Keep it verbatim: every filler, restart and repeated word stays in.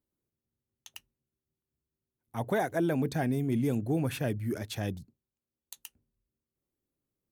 Akwai aƙalla mutane miliyan goma sha biyu a Chadi.